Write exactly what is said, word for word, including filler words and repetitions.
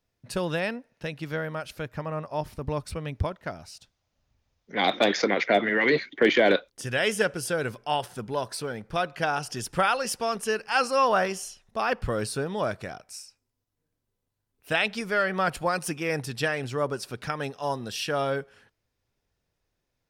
Until then, thank you very much for coming on Off the Block Swimming Podcast. No, thanks so much for having me, Robbie. Appreciate it. Today's episode of Off the Block Swimming Podcast is proudly sponsored, as always, by ProSwim Workouts. Thank you very much once again to James Roberts for coming on the show.